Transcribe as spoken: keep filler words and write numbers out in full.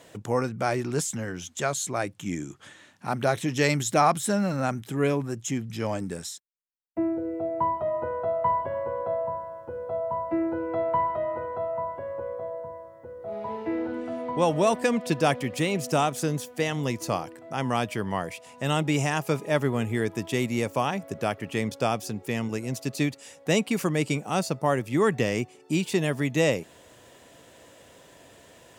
Supported by listeners just like you. I'm Doctor James Dobson, and I'm thrilled that you've joined us. Well, welcome to Doctor James Dobson's Family Talk. I'm Roger Marsh, and on behalf of everyone here at the J D F I, the Doctor James Dobson Family Institute, thank you for making us a part of your day each and every day.